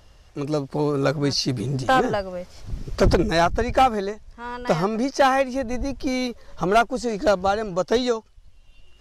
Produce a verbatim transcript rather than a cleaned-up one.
मतलब लगबै छी भिंडी तब लगबै छी तब तो नया तरीका भेले। हाँ, तो हम भी चाहे रहिए दीदी कि हमरा कुछ एकरा बारे में बताइयो।